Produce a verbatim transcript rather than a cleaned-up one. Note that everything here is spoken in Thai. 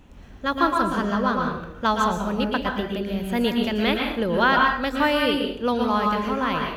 แล้วความสัมพันธ์ระหว่างเราสองคนนี่ปกติเป็นไงสนิทกันไหมหรือว่าไม่ค่อยลงรอยกันเท่าไหร่